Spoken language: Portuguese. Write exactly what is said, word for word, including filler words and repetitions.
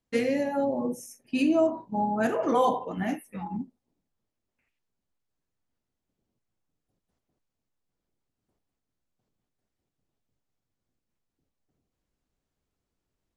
Deus, que horror. Era um louco, né, esse homem?